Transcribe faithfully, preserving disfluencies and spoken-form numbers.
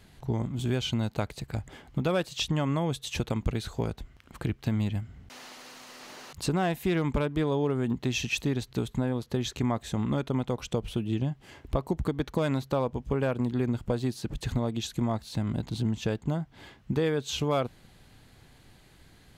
Взвешенная тактика. Ну давайте читнем новости, что там происходит в криптомире. Цена эфириум пробила уровень тысяча четыреста и установила исторический максимум, но это мы только что обсудили. Покупка биткоина стала популярнее длинных позиций по технологическим акциям, это замечательно. Дэвид Шварц